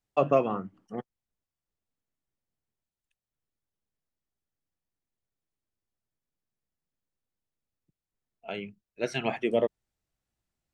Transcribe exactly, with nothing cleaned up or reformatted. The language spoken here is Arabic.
اه طبعا. آه. ايوه، لازم الواحد يجرب.